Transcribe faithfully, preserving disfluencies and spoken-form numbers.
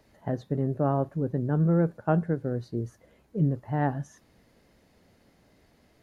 has been involved with a number of controversies in the past.